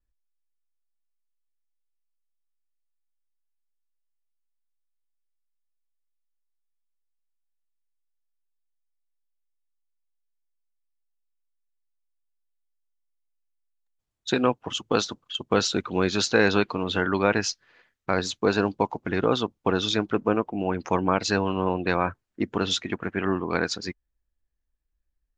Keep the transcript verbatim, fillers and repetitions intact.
Sí, no, por supuesto, por supuesto. Y como dice usted, eso de conocer lugares a veces puede ser un poco peligroso. Por eso siempre es bueno como informarse uno dónde va. Y por eso es que yo prefiero los lugares así.